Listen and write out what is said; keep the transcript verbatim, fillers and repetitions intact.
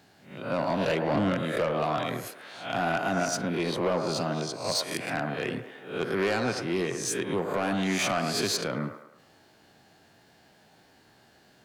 uh, on day one when you go live, uh, and that's going to be as well designed as it possibly can be. But the reality is that your brand new shiny system